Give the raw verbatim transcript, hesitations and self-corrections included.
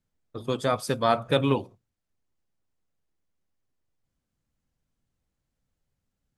तो सोचा आपसे बात कर लूं।